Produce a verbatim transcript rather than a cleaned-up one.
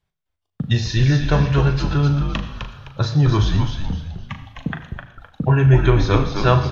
Ici, les temples de redstone, à ce niveau-ci, on les met comme ça, c'est un peu